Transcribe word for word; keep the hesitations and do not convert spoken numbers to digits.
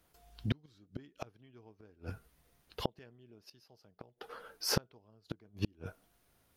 douze B avenue de Revel, trente et un mille six cent cinquante Saint-Orens-de-Gameville